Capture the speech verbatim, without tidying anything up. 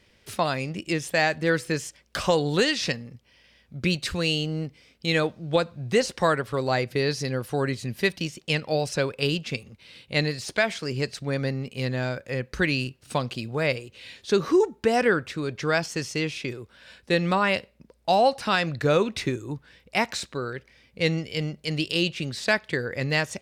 find is that there's this collision between, you know, what this part of her life is in her forties and fifties and also aging. And it especially hits women in a, a pretty funky way. So who better to address this issue than my all-time go-to expert in, in, in the aging sector, and that's